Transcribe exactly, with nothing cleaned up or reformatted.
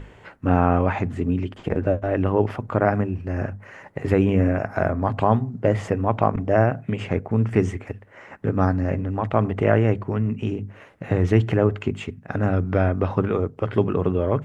مع واحد زميلي كده، اللي هو بفكر اعمل آه، زي آه، مطعم. بس المطعم ده مش هيكون فيزيكال، بمعنى ان المطعم بتاعي هيكون ايه، آه، زي كلاود كيتشن. انا ب- باخد بطلب الاوردرات